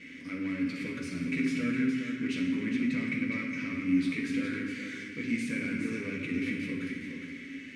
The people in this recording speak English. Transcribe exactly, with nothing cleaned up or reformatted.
I wanted to focus on Kickstarter, which I'm going to be talking about, how he used Kickstarter, but he said, I'd really like it if you focus